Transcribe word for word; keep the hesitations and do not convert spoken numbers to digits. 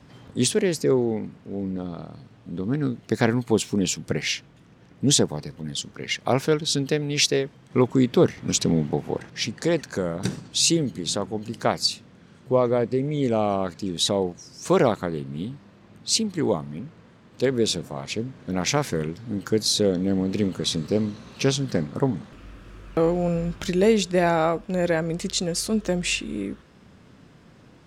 Istoria este un, un, un domeniu pe care nu poți pune sub preș. Nu se poate pune sub preș. Altfel suntem niște locuitori, nu suntem un popor. Și cred că simpli sau complicați, cu academii la activ sau fără academii, simpli oameni, trebuie să facem în așa fel încât să ne mândrim că suntem ce suntem, români. Un prilej de a ne reaminti cine suntem și